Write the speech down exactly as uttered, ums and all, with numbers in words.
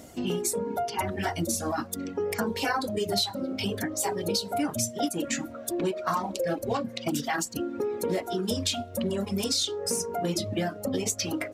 paste, Canva, and so on. Compared with the Sharpie paper, sublimation film is easy to whip out the work and dusting. The image illuminations with realistic